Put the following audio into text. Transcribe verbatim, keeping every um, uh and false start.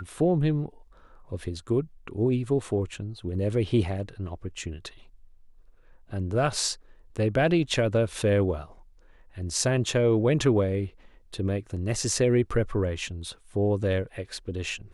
inform him of his good or evil fortunes whenever he had an opportunity. And thus they bade each other farewell, and Sancho went away to make the necessary preparations for their expedition.